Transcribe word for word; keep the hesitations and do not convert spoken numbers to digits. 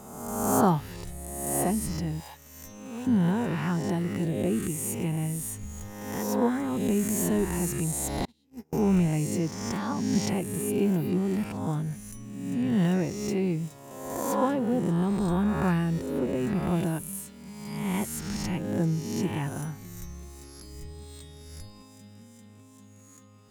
Oh, sensitive. Oh, how delicate a baby's skin is. That's why our baby soap has been formulated to help protect the skin of your little one. You know it too. That's why we're the number one brand for baby products. Let's protect them together.